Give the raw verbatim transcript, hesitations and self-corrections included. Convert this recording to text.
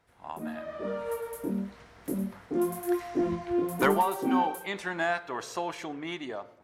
Amen. There was no internet or social media.